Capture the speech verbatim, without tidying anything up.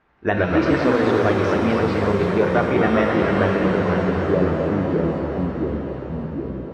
La noticia sobre su fallecimiento se convirtió rápidamente en una